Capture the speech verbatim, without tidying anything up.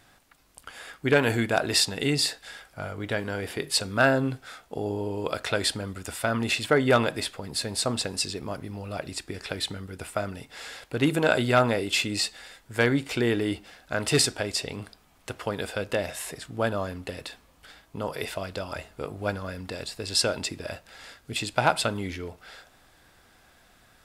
We don't know who that listener is. Uh, we don't know if it's a man or a close member of the family. She's very young at this point, so in some senses it might be more likely to be a close member of the family. But even at a young age, she's very clearly anticipating the point of her death. It's when I am dead. Not if I die, but when I am dead. There's a certainty there, which is perhaps unusual.